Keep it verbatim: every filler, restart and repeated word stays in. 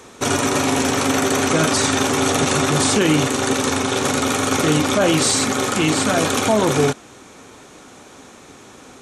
that, as you can see, the face is uh, horrible.